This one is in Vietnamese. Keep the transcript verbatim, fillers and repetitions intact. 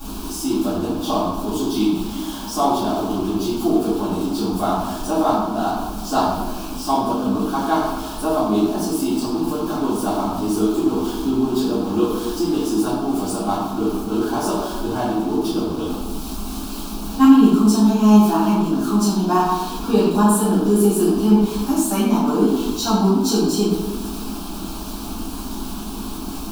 戏份的创副书记，sau chỉ đạo thủ tướng chính phủ về quản lý thị trường vàng, giá vàng đã giảm song vẫn ở mức khá cao. Giá vàng miếng ét xê xê trong mức vẫn cao hơn giá vàng thế giới chuyển đổi từ mười triệu đồng một lượng, trên lệch giữa giá mua và giá bán được tới khá rộng từ hai đến bốn triệu đồng một lượng. Năm hai nghìn không trăm hai mươi hai và hai nghìn không trăm hai mươi ba, huyện Quan Sơn đầu tư xây dựng thêm các dãy nhà mới cho bốn trường trên